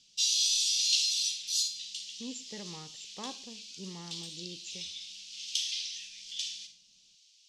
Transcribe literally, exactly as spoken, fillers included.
мистер Макс, папа и мама, дети.